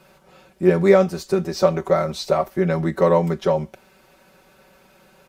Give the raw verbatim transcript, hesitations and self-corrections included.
You know, we understood this underground stuff. You know, we got on with John